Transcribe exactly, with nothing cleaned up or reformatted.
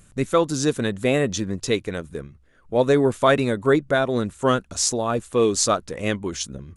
They felt as if an advantage had been taken of them. While they were fighting a great battle in front, a sly foe sought to ambush them.